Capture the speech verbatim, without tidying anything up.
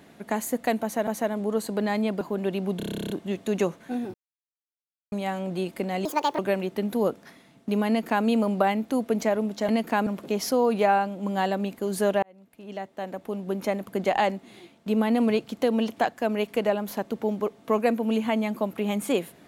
perkasakan pasaran-pasaran buruh sebenarnya tahun dua ribu tujuh mm-hmm. yang dikenali sebagai program Return to Work, di mana kami membantu pencarum-pencarum kami Keso yang mengalami keuzuran, keilatan ataupun bencana pekerjaan, di mana kita meletakkan mereka dalam satu program pemulihan yang komprehensif.